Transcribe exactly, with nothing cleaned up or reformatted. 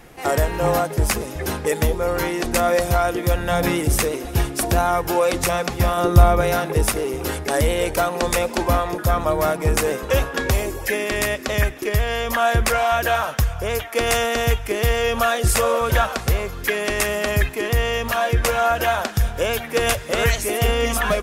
I don't know what to say. The memories that we had, we gonna be say. Star boy champion, lava and they say. Na eka ngume kubam kama wageze. Eke, eke, my brother. Eke, eke, my soldier. Eke, eke, my brother. Eke, eke, my